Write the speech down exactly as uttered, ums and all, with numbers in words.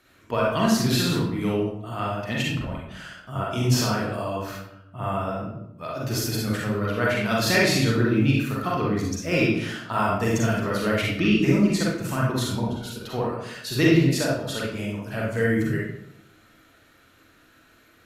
But honestly, this is a real uh, tension point uh, inside of uh, uh, this, this notion of the resurrection. Now, the Sadducees are really unique for a couple of reasons. A, uh, they denied the resurrection. B, they only accept the five books of Moses, the Torah. So they didn't accept books like Daniel that have very, very